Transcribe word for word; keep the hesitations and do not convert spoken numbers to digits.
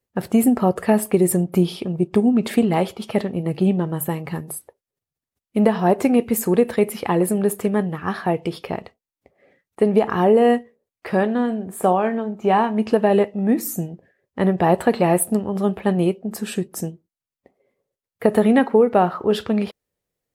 Auf diesem Podcast geht es um dich und wie du mit viel Leichtigkeit und Energie Mama sein kannst. In der heutigen Episode dreht sich alles um das Thema Nachhaltigkeit. Denn wir alle können, sollen und ja, mittlerweile müssen einen Beitrag leisten, um unseren Planeten zu schützen. Katharina Kohlbach, ursprünglich